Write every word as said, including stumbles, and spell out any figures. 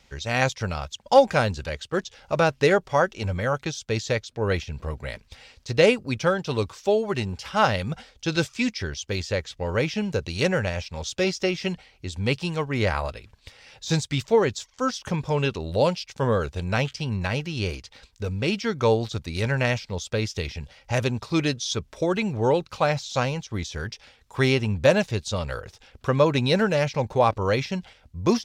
astronauts, all kinds of experts about their part in America's space exploration program. Today, we turn to look forward in time to the future space exploration that the International Space Station is making a reality. Since before its first component launched from Earth in nineteen ninety-eight, the major goals of the International Space Station have included supporting world-class science research, creating benefits on Earth, promoting international cooperation, boosting